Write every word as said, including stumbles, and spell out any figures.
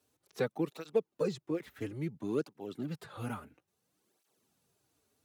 ژےٚ کوٚرتھس بہٕ پٔزۍ پٲٹھۍ فلمی بٲتھ بوزنٲوتھ حٲران۔